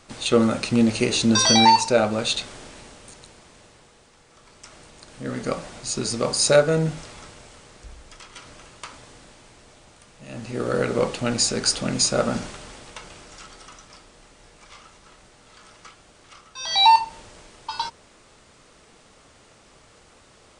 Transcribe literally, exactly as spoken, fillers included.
showing that communication has been reestablished. Here we go. This is about seven. And here we're at about twenty-six, twenty-seven.